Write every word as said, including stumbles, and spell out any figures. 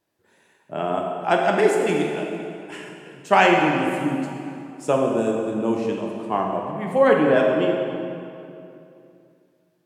Uh, I, I basically uh, try to refute some of the, the notion of karma. But before I do that, let me